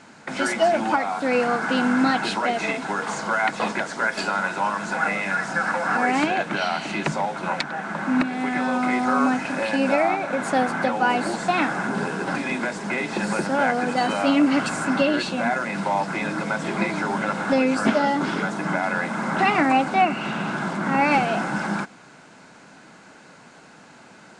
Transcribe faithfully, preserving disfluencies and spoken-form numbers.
Just go to part three, it will be much better. Right cheek where it's scratched, he's got scratches on his arms and hands. Where he said uh, she assaulted him. Now, we can locate her my computer, and, uh, it says device found. Do the investigation, but so in fact, that's uh, the investigation. There's battery involved, being a domestic nature. We're going to there's the domestic battery. Printer right there. Alright.